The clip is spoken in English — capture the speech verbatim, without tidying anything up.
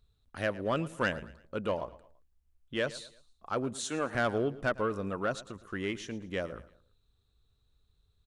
I have one friend, a dog. Yes, I would sooner have Old Pepper than the rest of creation together.